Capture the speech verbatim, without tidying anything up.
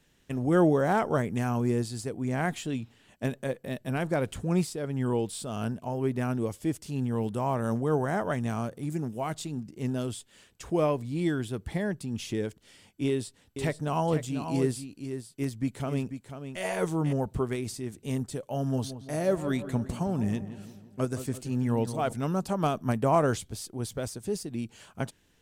And where we're at right now is, is that we actually, and, and I've got a twenty-seven-year-old son all the way down to a fifteen-year-old daughter. And where we're at right now, even watching in those twelve years of parenting shift, is, is technology, technology is, is is becoming, is becoming ever more pervasive into almost, almost every, every component, component of the fifteen-year-old's life. And I'm not talking about my daughter spe- with specificity. I'm